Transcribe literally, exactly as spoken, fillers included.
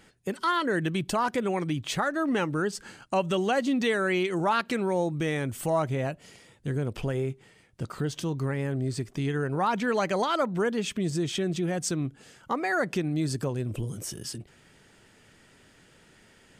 An honor to be talking to one of the charter members of the legendary rock and roll band Foghat. They're going to play the Crystal Grand Music Theater. And Roger, like a lot of British musicians, you had some American musical influences. And